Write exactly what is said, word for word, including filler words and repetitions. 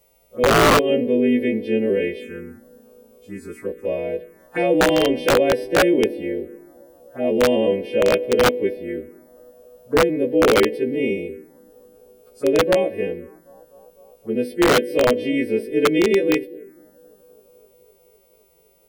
O unbelieving generation, Jesus replied, how long shall I stay with you? How long shall I put up with you? Bring the boy to me. So they brought him. When the spirit saw Jesus, it immediately